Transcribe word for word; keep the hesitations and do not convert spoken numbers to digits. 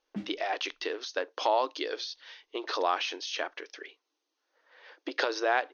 the adjectives that Paul gives in Colossians chapter three. Because that